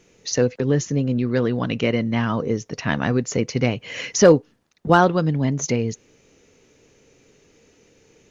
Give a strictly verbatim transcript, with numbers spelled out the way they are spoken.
So if you're listening and you really want to get in, now is the time. I would say today. So Wild Women Wednesdays